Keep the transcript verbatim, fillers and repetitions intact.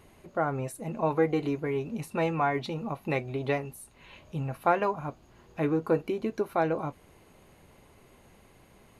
promise and over-delivering is my margin of negligence. In a follow-up, I will continue to follow up